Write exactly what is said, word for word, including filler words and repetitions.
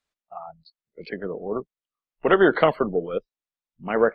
uh, particular order. Whatever you're comfortable with. My recommendation